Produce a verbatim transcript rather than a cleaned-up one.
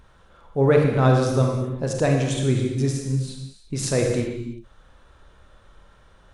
or recognizes them as dangerous to his existence, his safety,